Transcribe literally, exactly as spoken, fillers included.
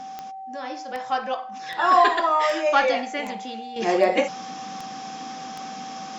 No, I used to buy hot dog oh, yeah, for twenty cents yeah. to chili. Yeah, yeah,